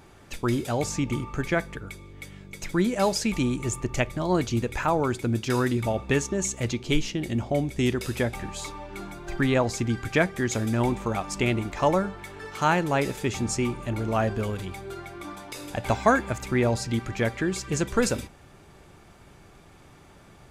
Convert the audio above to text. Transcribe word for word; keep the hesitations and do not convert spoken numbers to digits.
three L C D projector. three L C D is the technology that powers the majority of all business, education, and home theater projectors. three L C D projectors are known for outstanding color, high light efficiency, and reliability. At the heart of three L C D projectors is a prism.